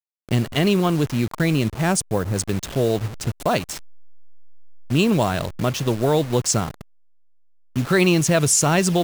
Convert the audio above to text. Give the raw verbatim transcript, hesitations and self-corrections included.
and anyone with a Ukrainian passport has been told to fight. Meanwhile, much of the world looks on. Ukrainians have a sizable